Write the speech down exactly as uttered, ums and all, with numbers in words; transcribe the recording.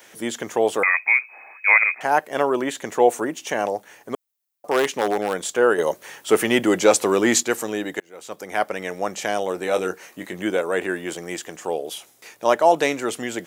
These controls are a hack and a release control for each channel, and they're operational when we're in stereo. So if you need to adjust the release differently because you have something happening in one channel or the other, you can do that right here using these controls. Now, like all dangerous music